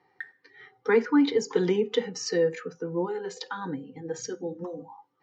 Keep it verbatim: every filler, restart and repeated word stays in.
Braithwaite is believed to have served with the Royalist Army in the Civil War.